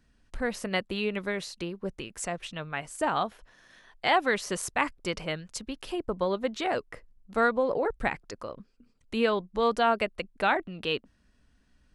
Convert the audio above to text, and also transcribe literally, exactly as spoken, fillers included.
person at the university, with the exception of myself, ever suspected him to be capable of a joke, verbal or practical. The old bulldog at the garden gate